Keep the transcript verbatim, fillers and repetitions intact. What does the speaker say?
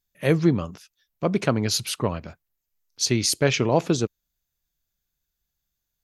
every month by becoming a subscriber. See special offers